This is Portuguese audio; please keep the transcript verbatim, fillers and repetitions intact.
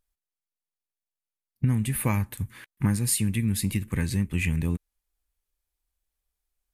Não, de fato. Mas assim, eu digo no sentido, por exemplo, Jean, de eu